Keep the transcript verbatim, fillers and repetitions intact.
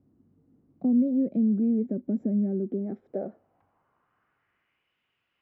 or make you angry with the person you are looking after?